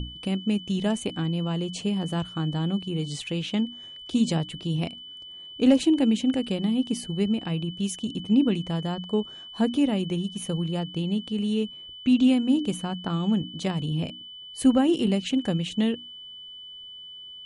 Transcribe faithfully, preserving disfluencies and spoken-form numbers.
Camp में तीरा से आने वाले छह हजार खानदानों की रजिस्ट्रेशन की जा चुकी है। इलेक्शन कमीशन का कहना है कि सूबे में आईडीपीज की इतनी बड़ी तादाद को हक़ रायदही की सहूलियात देने के लिए पीडीएमए के साथ ताउन जारी है। सूबाई इलेक्शन कमिश्नर